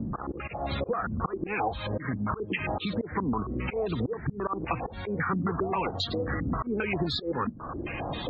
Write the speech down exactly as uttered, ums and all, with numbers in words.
But right now, you can click keep your phone and we'll put it on a eight hundred dollars. You know you can save on